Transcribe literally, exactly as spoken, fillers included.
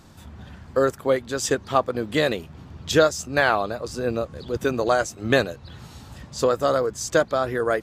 earthquake just hit Papua New Guinea just now, and that was in the, within the last minute. So I thought I would step out here right